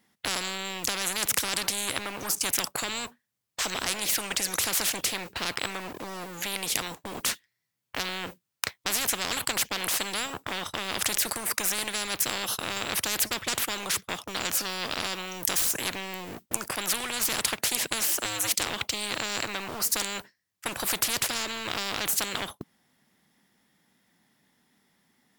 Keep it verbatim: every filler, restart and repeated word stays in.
Ähm, dabei sind jetzt gerade die M M Os, die jetzt auch kommen, haben eigentlich so mit diesem klassischen Themenpark M M O wenig am Hut. Ähm, was ich jetzt aber auch noch ganz spannend finde, auch äh, auf die Zukunft gesehen, wir haben jetzt auch äh, öfter jetzt über Plattformen gesprochen, also ähm, dass eben eine Konsole sehr attraktiv ist, äh, sich da auch die äh, M M Os dann von profitiert haben, äh, als dann auch